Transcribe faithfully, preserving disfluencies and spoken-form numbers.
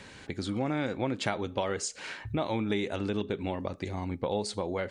because we want to want to chat with Boris not only a little bit more about the army, but also about where